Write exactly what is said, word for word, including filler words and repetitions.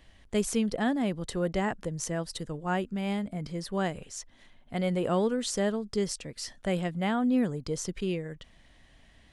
They seemed unable to adapt themselves to the white man and his ways, and in the older settled districts they have now nearly disappeared.